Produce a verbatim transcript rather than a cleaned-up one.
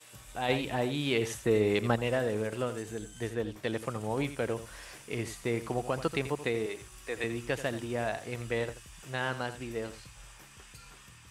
hay, hay este, manera de verlo desde el, desde el teléfono móvil, pero este, como cuánto tiempo te, te dedicas al día en ver nada más videos.